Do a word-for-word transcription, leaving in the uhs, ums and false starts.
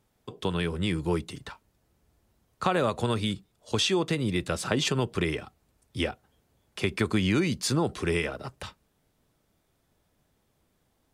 夫のように動いていた。彼はこの日、星を手に入れた最初のプレイヤー。いや、結局唯一のプレイヤーだった。